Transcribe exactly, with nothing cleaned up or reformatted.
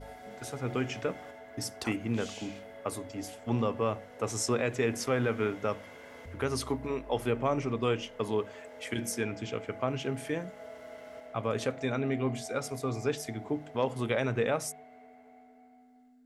Das hat der deutsche Dub. Ist behindert gut. Also die ist wunderbar. Das ist so R T L zwei Level Dub. Du kannst es gucken auf Japanisch oder Deutsch. Also ich würde es dir natürlich auf Japanisch empfehlen. Aber ich habe den Anime, glaube ich, das erste Mal zwanzig sechzehn geguckt. War auch sogar einer der ersten.